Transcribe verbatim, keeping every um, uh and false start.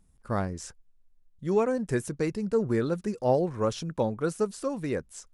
cries. You are anticipating the will of the All-Russian Congress of Soviets.